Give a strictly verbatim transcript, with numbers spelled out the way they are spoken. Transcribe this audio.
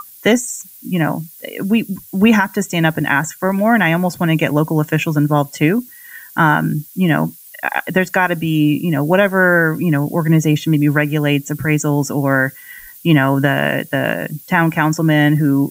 this, you know, we we have to stand up and ask for more. And I almost want to get local officials involved too. Um, you know, there's got to be, you know, whatever, you know, organization maybe regulates appraisals, or, you know, the the town councilman who